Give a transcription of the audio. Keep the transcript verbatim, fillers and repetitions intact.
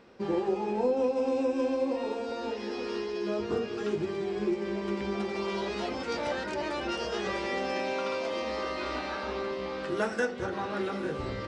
London फरमावा London